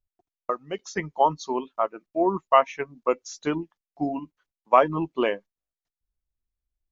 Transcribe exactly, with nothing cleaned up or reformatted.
Her mixing console had an old-fashioned but still cool vinyl player.